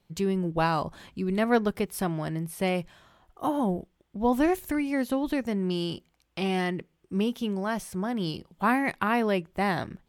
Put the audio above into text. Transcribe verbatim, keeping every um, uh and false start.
doing well. You would never look at someone and say, oh, well, they're three years older than me and making less money. Why aren't I like them?